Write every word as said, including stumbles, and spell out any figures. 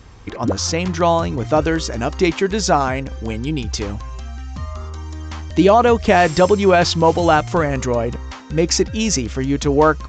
on the same drawing with others and update your design when you need to. The AutoCAD W S mobile app for Android makes it easy for you to work